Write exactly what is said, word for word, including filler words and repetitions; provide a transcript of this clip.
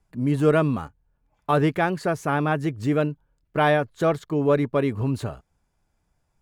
मिजोरममा, अधिकांश सामाजिक जीवन प्रायः चर्चको वरिपरि घुम्छ।